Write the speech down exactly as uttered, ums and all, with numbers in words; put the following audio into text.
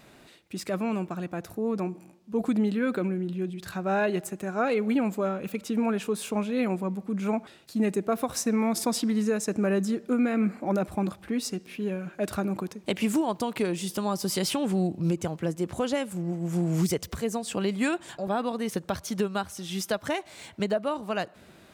Puisqu'avant, on n'en parlait pas trop dans beaucoup de milieux, comme le milieu du travail, et cetera. Et oui, on voit effectivement les choses changer, et on voit beaucoup de gens qui n'étaient pas forcément sensibilisés à cette maladie eux-mêmes en apprendre plus et puis euh, être à nos côtés. Et puis vous, en tant que justement association, vous mettez en place des projets, vous, vous, vous êtes présents sur les lieux. On va aborder cette partie de mars juste après, mais d'abord, voilà...